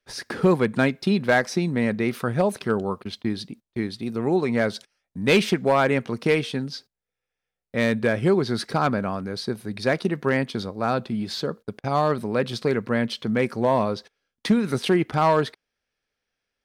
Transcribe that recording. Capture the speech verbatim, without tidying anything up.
COVID nineteen vaccine mandate for healthcare workers Tuesday. Tuesday. The ruling has nationwide implications. And uh, here was his comment on this. If the executive branch is allowed to usurp the power of the legislative branch to make laws, two of the three powers